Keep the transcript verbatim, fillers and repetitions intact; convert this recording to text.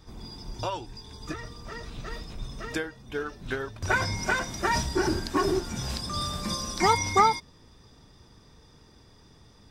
Oh. Derp, derp, derp.